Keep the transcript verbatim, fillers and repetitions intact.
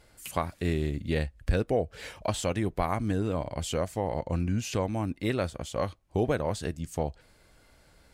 fra øh, ja, Padborg. Og så er det jo bare med at, at sørge for at, at nyde sommeren ellers, og så håber jeg da også, at I får